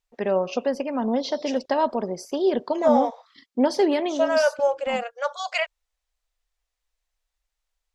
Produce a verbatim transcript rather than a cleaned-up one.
pero yo pensé que Manuel ya te lo estaba por decir. ¿Cómo no? No, No se vio yo no ningún lo puedo creer. signo. No puedo creer